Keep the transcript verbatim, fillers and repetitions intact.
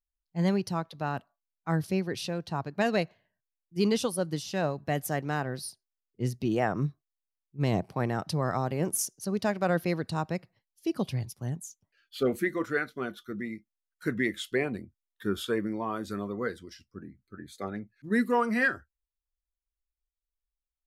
And then we talked about our favorite show topic. By the way, the initials of the show, Bedside Matters, is B M, may I point out to our audience. So we talked about our favorite topic, fecal transplants. So fecal transplants could be could be expanding to saving lives in other ways, which is pretty pretty stunning. Regrowing hair.